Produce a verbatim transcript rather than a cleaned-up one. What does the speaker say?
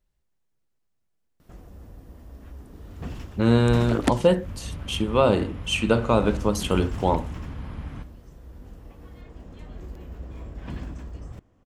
Euh, en fait, tu vois, je suis d'accord avec toi sur le point.